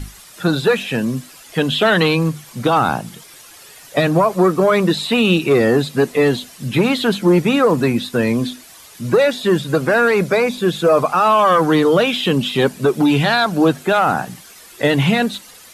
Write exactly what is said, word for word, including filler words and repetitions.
position concerning God. And what we're going to see is that as Jesus revealed these things, this is the very basis of our relationship that we have with God. And hence,